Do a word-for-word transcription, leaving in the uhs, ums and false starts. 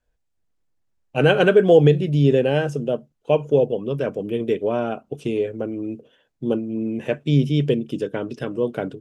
อันนั้นอันนั้นเป็นโมเมนต์ที่ดีเลยนะสำหรับครอบครัวผมตั้งแต่ผมยังเด็กว่าโอเคมันมันแฮปปี้ที่เป็นกิจกรรมที่ทำร่วมกัน